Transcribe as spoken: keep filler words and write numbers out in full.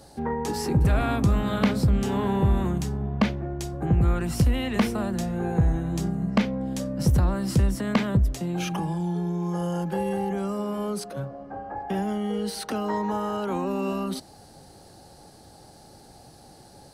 всегда была со мной. Горы сели сладость, осталось сердце на тебе. Школа березка, я искал мороз.